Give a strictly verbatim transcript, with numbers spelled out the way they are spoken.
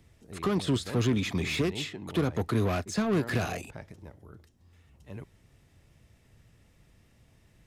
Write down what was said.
W końcu stworzyliśmy sieć, która pokryła cały kraj.